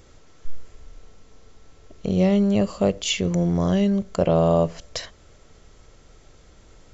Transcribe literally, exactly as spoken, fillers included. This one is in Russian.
я не хочу майнкрафт